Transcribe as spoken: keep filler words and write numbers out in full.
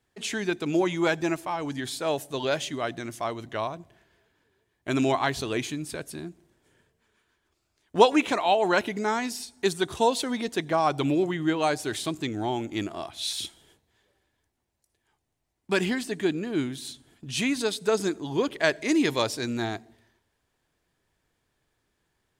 It's true that the more you identify with yourself, the less you identify with God, and the more isolation sets in. What we can all recognize is the closer we get to God, the more we realize there's something wrong in us. But here's the good news. Jesus doesn't look at any of us in that